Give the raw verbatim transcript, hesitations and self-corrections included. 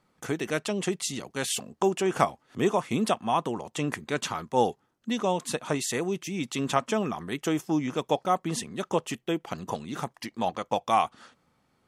佢哋嘅爭取自由嘅崇高追求。美國譴責馬杜羅政權嘅殘暴，呢個係社會主義政策將南美最富裕嘅國家變成一個絕對貧窮以及絕望嘅國家。